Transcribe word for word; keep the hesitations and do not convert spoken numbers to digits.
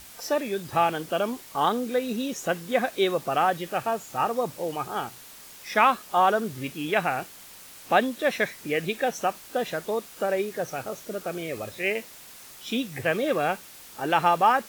बक्सर् युद्धानन्तरम् आङ्ग्लैः सद्यः एव पराजितः सार्वभौमः शाह् आलम् द्वितीयः पञ्चषष्ट्यधिकसप्तशतोत्तरैकसहस्रतमे वर्षे शीघ्रमेव अलाहाबाद्